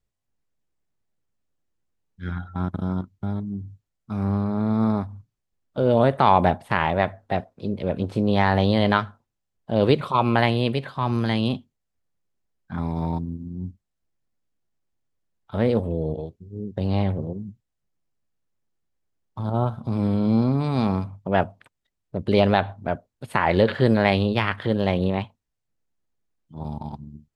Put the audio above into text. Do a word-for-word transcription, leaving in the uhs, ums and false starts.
อ่าอ๋อเออเอาไว้ต่อแบบสายแบบแบบอินแบบอินจิเนียร์อะไรอย่างเงี้ยเลยเนาะเออวิทย์คอมอะไรอย่างงี้วิทย์คอมอะไรอย่างงี้อ๋อเฮ้ยโอ้โหเป็นไงโอ้โหเอออืมแบบแบบเรียนแบบแบบสายลึกขึ้นอะไรอย่างงี้ยากขึ้นอะไรอย่างงี้ไหมอ๋อ